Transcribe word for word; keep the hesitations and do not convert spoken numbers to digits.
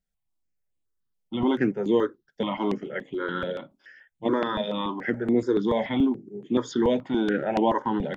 خلي بالك انت ذوقك طلع حلو في الاكل، وانا بحب الناس اللي ذوقها حلو، وفي نفس الوقت انا بعرف اعمل اكل.